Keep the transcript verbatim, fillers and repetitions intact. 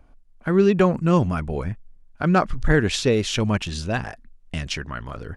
"I really don't know, my boy. I'm not prepared to say so much as that," answered my mother.